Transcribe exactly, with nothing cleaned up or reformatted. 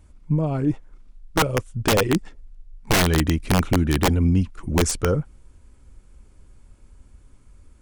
My birthday, my lady concluded in a meek whisper.